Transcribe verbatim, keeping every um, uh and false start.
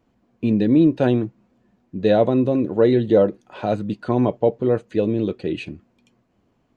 In the meantime, the abandoned rail yard has become a popular filming location.